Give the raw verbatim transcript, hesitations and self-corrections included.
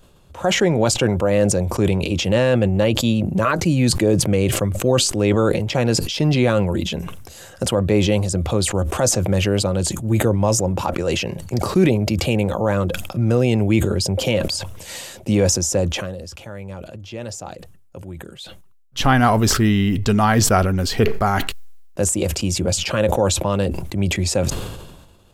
pressuring Western brands, including H and M and Nike, not to use goods made from forced labor in China's Xinjiang region. That's where Beijing has imposed repressive measures on its Uyghur Muslim population, including detaining around a million Uyghurs in camps. The U S has said China is carrying out a genocide of Uyghurs. China obviously denies that and has hit back. That's the F T's U S China correspondent, Dmitry Sevastopoulos.